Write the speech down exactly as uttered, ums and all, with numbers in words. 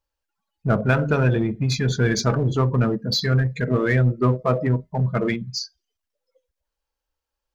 La planta del edificio se desarrolló con habitaciones que rodean dos patios con jardines.